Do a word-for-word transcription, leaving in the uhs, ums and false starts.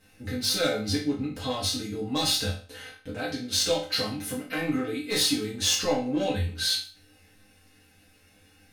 and concerns it wouldn't pass legal muster, but that didn't stop Trump from angrily issuing strong warnings.